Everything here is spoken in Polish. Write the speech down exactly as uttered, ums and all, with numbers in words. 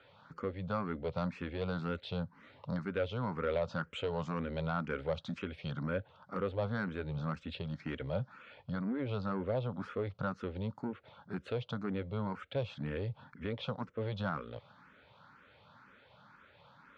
covidowych, bo tam się wiele rzeczy wydarzyło w relacjach przełożony menadżer, właściciel firmy. Rozmawiałem z jednym z właścicieli firmy i on mówił, że zauważył u swoich pracowników coś, czego nie było wcześniej, większą odpowiedzialność.